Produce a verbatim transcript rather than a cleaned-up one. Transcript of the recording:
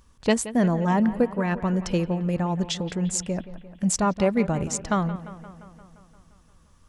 Just then a loud and quick rap on the table made all the children skip and stopped everybody's tongue.